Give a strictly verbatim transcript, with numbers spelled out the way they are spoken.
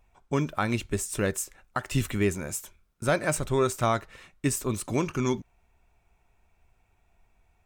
und eigentlich bis zuletzt aktiv gewesen ist. Sein erster Todestag ist uns Grund genug,